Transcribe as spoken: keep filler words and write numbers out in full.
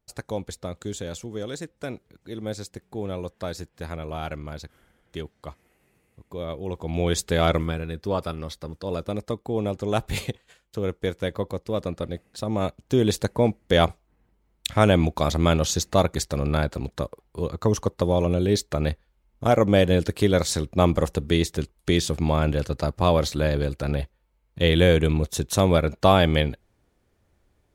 Tästä kompista on kyse ja Suvi oli sitten ilmeisesti kuunnellut tai sitten hänellä on äärimmäisen tiukka ulkomuisti Iron Maidenin tuotannosta, mutta oletan, että on kuunneltu läpi suurin piirtein koko tuotanto, niin sama tyylistä komppia hänen mukaansa. Mä en ole siis tarkistanut näitä, mutta aika uskottava oloinen lista, niin Iron Maidenilta, Killersilta, Number of the Beastilta, Peace of Mindilta tai Power Slaveilta niin ei löydy, mutta sitten Somewhere in Timein